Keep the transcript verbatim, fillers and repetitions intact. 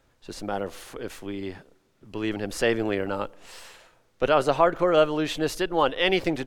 It's just a matter of if we believe in him savingly or not. But I was a hardcore evolutionist, didn't want anything to